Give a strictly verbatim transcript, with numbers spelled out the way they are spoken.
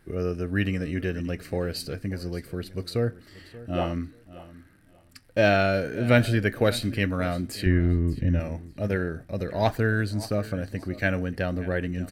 uh, the reading that you did in Lake Forest. I think it's a Lake Forest bookstore. Um, uh, eventually, the question came around to you know other other authors and stuff, and I think we kind of went down the writing